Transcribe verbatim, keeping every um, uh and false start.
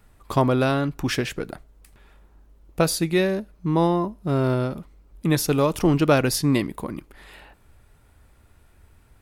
کاملا پوشش بدن. پس دیگه ما این اصطلاحات رو اونجا بررسی نمی کنیم.